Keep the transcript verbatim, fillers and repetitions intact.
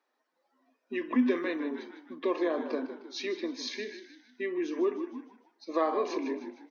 Yewwi-d amaynut n ddurt iɛeddan s yiwet n tesfit i uzwel "Tbeɛdeḍ fell-i".